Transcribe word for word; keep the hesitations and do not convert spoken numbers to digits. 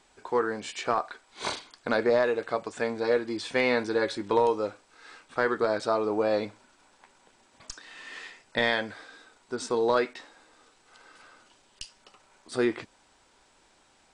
the quarter inch chuck. And I've added a couple things. I added these fans that actually blow the fiberglass out of the way. And this little light so you can